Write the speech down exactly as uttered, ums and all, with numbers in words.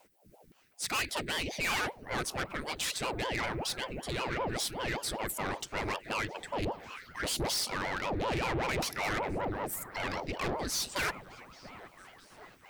It's going to be here. That's what we want you to be. It's going to be your smile so far to a night. Christmas sort of way I right now. I'm going to be on this fat.